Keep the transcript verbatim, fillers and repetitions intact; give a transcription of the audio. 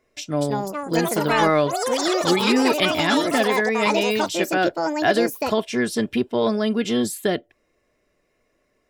length of the world. Were you enamored at a very young age about other cultures and people and languages that